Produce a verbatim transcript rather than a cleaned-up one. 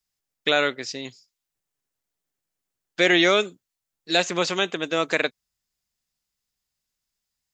Claro que sí. Pero yo, lastimosamente, me tengo que